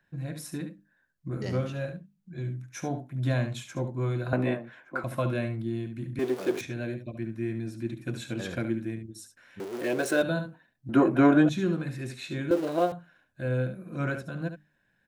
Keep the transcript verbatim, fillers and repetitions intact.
Hepsi bö- Genç. böyle e, çok genç, çok böyle hani kafa dengi, bi- birlikte bir şeyler yapabildiğimiz, birlikte dışarı Evet. çıkabildiğimiz. E, mesela ben dö- dördüncü yılım Es- Eskişehir'de daha e, öğretmenler